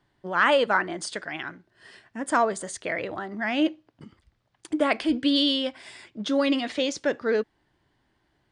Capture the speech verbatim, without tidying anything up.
live on Instagram. That's always a scary one, right? That could be joining a Facebook group